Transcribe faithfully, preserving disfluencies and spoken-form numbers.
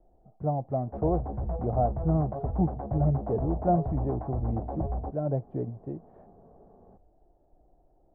plein plein de choses. Il y aura plein, surtout plein de cadeaux, plein de sujets autour du S E O, plein d'actualités.